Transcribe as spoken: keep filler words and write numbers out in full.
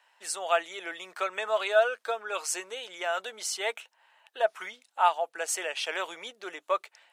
Ils ont rallié le Lincoln Memorial comme leurs aînés il y a un demi-siècle. La pluie a remplacé la chaleur humide de l'époque